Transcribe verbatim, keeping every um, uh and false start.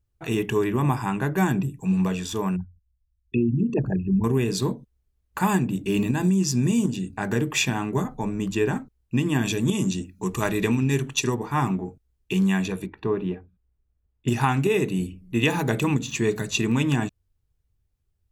eyetoreirwe amahanga agandi omu mbaju zoona. Eine itaka ririmu orwezo kandi eine n'amaizi maingi agarikushangwa omu migyera n'enyanja nyingi otwariremu n'erikukira obuhango enyanja Victoria. Ihanga eri riri ahagati omu kicweka kirimu enyanja